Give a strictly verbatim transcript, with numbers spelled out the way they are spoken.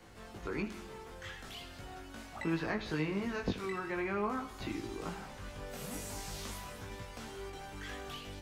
three. Who's actually, that's who we're gonna go up to.